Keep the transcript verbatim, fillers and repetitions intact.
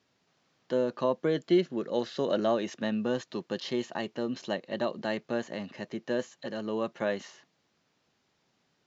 the cooperative would also allow its members to purchase items like adult diapers and catheters at a lower price